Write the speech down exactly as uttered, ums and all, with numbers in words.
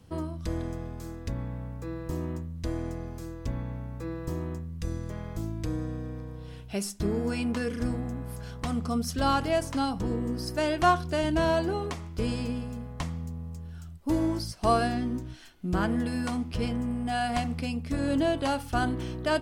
Hast du einen Beruf und kommst lad erst nach Hus, weil wacht denn allo die Hus hollen, Mannlü und Kinder hem kein Kühne davon, dat